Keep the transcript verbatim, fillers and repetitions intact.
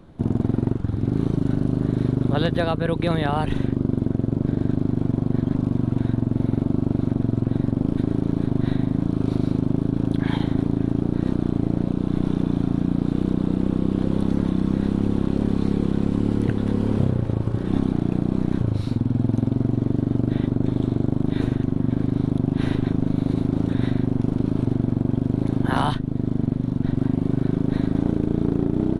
गलत जगह पे रुक गया हूँ यार।